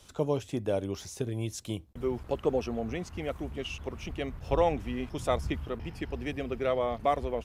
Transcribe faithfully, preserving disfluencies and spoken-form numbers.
Dodatkowości Dariusz Syrynicki. Był w Podkomorzem Łomżyńskim, jak również porucznikiem chorągwi husarskiej, która w bitwie pod Wiedniem odegrała bardzo ważną